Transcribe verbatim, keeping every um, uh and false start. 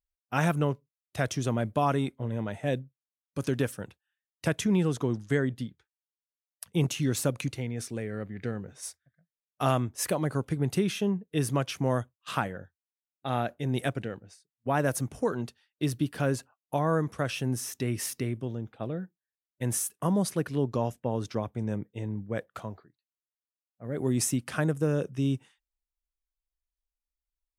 I have no tattoos on my body, only on my head, but they're different. Tattoo needles go very deep into your subcutaneous layer of your dermis. Okay. Um, scalp micropigmentation is much more higher uh, in the epidermis. Why that's important is because our impressions stay stable in color and s- almost like little golf balls dropping them in wet concrete. All right, where you see kind of the the